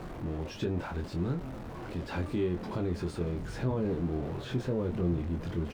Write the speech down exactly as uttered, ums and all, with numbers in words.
뭐 주제는 다르지만 자기의 북한에 있어서의 생활, 뭐 실생활 그런 얘기들을